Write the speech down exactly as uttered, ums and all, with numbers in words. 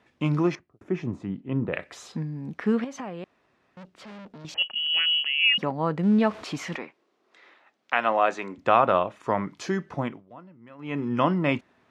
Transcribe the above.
English Proficiency Index. 음, 그 회사의 이천이십 영어 능력 지수를 Analyzing data from two point one million non-native